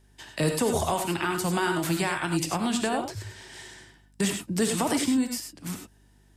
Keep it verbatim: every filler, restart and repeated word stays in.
uh, toch over een aantal maanden of een jaar aan iets anders dood. Dus, dus wat is nu het...